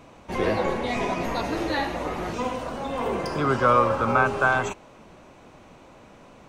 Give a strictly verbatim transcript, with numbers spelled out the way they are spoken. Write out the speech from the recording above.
Here we go, the mad dash.